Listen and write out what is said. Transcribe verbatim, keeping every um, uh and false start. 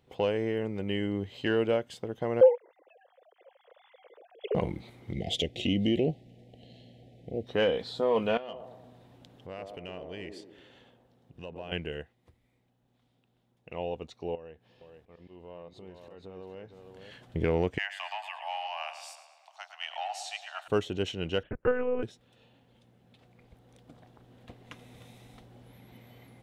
play in the new hero decks that are coming out. Um, Master Key Beetle. Okay, so now, last but not least, the binder in all of its glory. I'm going to move on some of these cards out of the way. You get a look here. So those are all, uh, look like to be all Seeker first edition injector lilies.